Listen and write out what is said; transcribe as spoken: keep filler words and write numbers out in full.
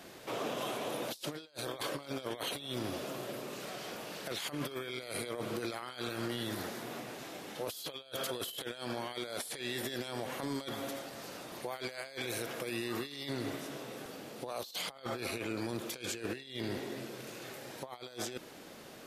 بسم الله الرحمن الرحيم. الحمد لله رب العالمين، والصلاة والسلام على سيدنا محمد وعلى آله الطيبين وأصحابه المنتجبين وعلى